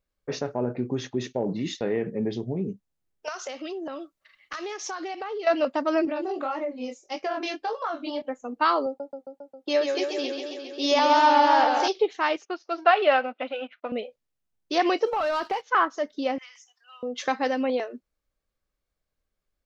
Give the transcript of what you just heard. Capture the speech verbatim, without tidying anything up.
Mas você fala que o cuscuz paulista é, é mesmo ruim? Nossa, é ruimzão. A minha sogra é baiana, eu tava lembrando agora disso. É que ela veio tão novinha pra São Paulo que eu esqueci. E ela sempre faz cuscuz baiano pra gente comer. E é muito bom, eu até faço aqui, às vezes, de café da manhã.